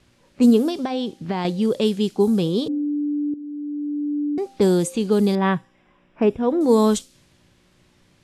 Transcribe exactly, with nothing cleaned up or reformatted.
Thì những máy bay và u a vê của Mỹ từ Sigonella, hệ thống mua